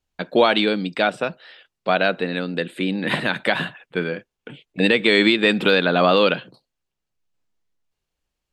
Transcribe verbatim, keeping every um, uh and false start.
acuario en mi casa para tener un delfín acá. Entonces, tendría que vivir dentro de la lavadora.